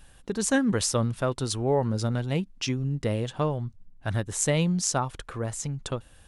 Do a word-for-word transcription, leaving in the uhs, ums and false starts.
The December sun felt as warm as on a late June day at home, and had the same soft caressing touch.